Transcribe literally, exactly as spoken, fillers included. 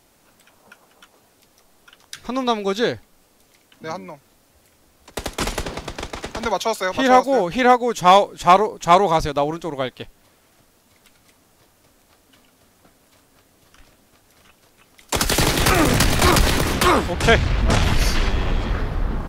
한 놈 남은 거지? 네, 한 놈. 한 대 맞췄어요. 힐하고 맞춰놨어요. 힐하고 좌 좌로 좌로 가세요. 나 오른쪽으로 갈게. 오케이.